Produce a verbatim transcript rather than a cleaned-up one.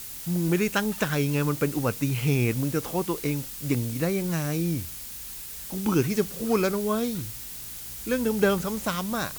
มึงไม่ได้ตั้งใจไงมันเป็นอุบัติเหตุมึงจะโทษตัวเองอย่างนี้ได้ยังไงกูเบื่อที่จะพูดแล้วนะเว้ยเรื่องเดิมๆซ้ำๆอ่ะ